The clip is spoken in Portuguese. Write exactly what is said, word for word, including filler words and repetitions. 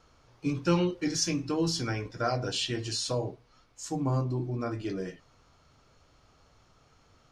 Então ele sentou-se na entrada cheia de sol, fumando o narguilé.